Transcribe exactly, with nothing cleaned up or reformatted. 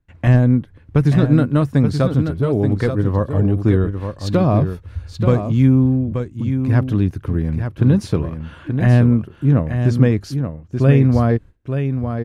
And but there's and, no, no, nothing there's substantive. No, no, oh, well, we'll get rid of our, our nuclear our, our stuff, nuclear but you but you have to leave the Korean Peninsula. Peninsula. And you know and, this makes you know this plain why plain why